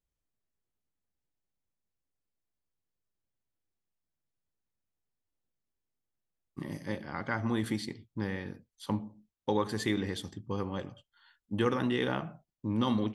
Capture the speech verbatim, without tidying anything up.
Eh, eh, acá es muy difícil. Eh, son poco accesibles esos tipos de modelos. Jordan llega, no mucho